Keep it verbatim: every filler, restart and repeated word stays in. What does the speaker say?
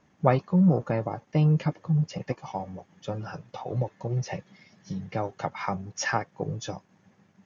為工務計劃丁級工程的項目進行土木工程、研究及勘測工作